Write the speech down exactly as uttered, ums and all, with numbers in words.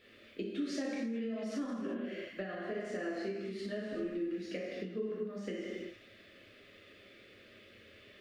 Et tout ça cumulé ensemble, ben en fait ça fait plus neuf au lieu de plus quatre kilos pendant cette vie.